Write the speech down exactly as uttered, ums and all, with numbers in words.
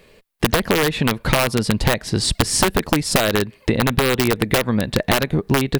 The Declaration of Causes in Texas specifically cited the inability of the government to adequately de-